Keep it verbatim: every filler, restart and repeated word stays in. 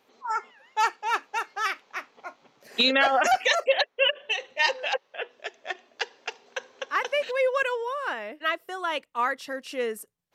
You know, I think we would have won. And I feel like our churches